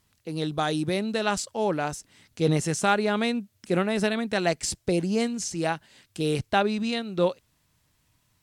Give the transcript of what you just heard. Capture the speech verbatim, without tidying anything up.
en el vaivén de las olas que necesariamente, que no necesariamente a la experiencia que está viviendo